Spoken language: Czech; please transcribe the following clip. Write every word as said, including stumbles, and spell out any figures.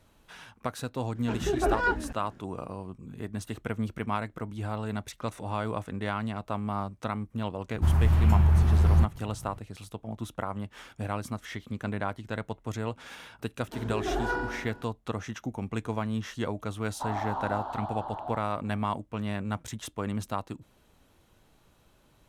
Pak se to hodně liší stát od státu. Jedny z těch prvních primárek probíhaly například v Ohiu a v Indiáně a tam Trump měl velké úspěchy. Mám pocit, že zrovna v těchto státech, jestli to pamatuju správně, vyhráli snad všichni kandidáti, které podpořil. Teďka v těch dalších už je to trošičku komplikovanější a ukazuje se, že teda Trumpova podpora nemá úplně napříč Spojenými státy